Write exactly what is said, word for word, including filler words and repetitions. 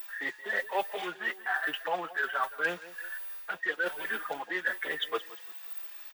C'était opposé à Alphonse Desjardins quand il avait voulu fonder la Caisse postale.